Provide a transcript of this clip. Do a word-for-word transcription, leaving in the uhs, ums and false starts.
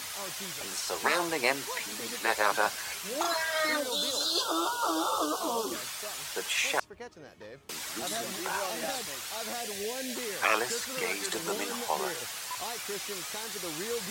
and surrounding M P let out a that shouted. Alice gazed at them in horror.